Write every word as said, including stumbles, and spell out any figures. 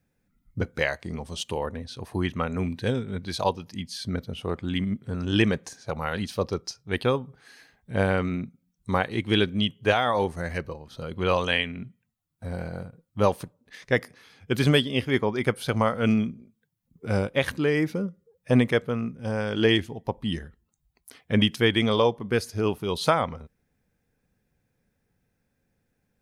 beperking of een stoornis, of hoe je het maar noemt. Hè? Het is altijd iets met een soort lim- een limit, zeg maar. Iets wat het, weet je wel... Um, maar ik wil het niet daarover hebben of zo. Ik wil alleen uh, wel... Ver- Kijk, het is een beetje ingewikkeld. Ik heb zeg maar een uh, echt leven en ik heb een uh, leven op papier. En die twee dingen lopen best heel veel samen.